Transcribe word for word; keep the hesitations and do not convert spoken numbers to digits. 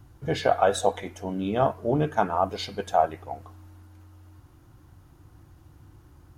Olympische Eishockeyturnier ohne kanadische Beteiligung.